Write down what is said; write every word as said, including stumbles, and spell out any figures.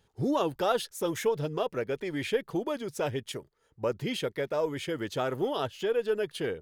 હું અવકાશ સંશોધનમાં પ્રગતિ વિશે ખૂબ જ ઉત્સાહિત છું! બધી શક્યતાઓ વિશે વિચારવું આશ્ચર્યજનક છે.